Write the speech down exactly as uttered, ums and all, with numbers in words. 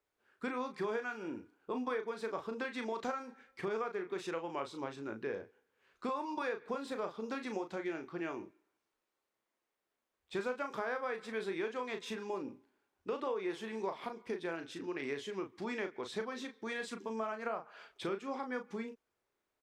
그리고 교회는 음부의 권세가 흔들지 못하는 교회가 될 것이라고 말씀하셨는데, 그 음부의 권세가 흔들지 못하기는 그냥 제사장 가야바의 집에서 여종의 질문, 너도 예수님과 함께지 하는 질문에 예수님을 부인했고 세 번씩 부인했을 뿐만 아니라 저주하며 부인,